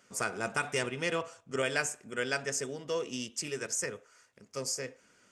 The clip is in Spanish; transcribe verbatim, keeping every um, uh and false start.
O sea, la Antártida primero, Groenlandia, Groenlandia segundo y Chile tercero. Entonces,